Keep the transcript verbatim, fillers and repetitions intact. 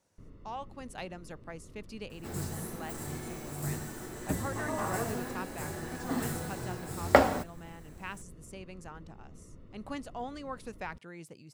All Quince items are priced fifty to eighty percent less than single print. By partnering directly with Top Factories, Quince cuts out the cost of the middleman and passes the savings on to us. And Quince only works with factories that use